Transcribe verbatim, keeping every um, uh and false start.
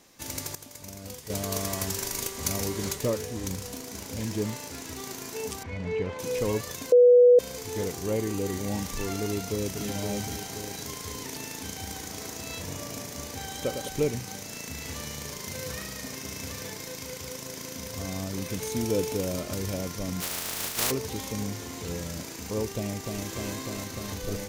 And uh, now we're going to start the engine and adjust the choke. Get it ready, let it warm for a little bit, you know. Start splitting. Uh, you can see that uh, I have um, system, uh, oil tank, tank, tank, tank, tank, tank.